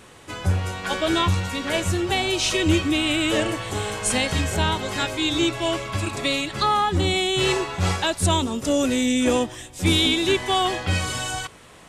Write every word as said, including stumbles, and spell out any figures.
Op een nacht vindt hij zijn meisje niet meer. Zij ging s'avonds naar Filippo, verdween alleen uit San Antonio. Filippo